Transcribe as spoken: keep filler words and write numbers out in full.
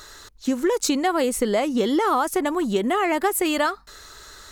இவ்ளோ சின்ன வயசுல எல்லா ஆசனமும் என்ன அழகா செய்யறான்.